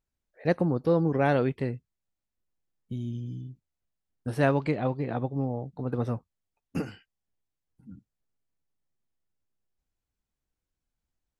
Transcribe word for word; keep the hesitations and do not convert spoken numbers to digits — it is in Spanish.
Era como todo muy raro, ¿viste? Y no sé, ¿a vos qué, a vos qué- a vos cómo, cómo te pasó?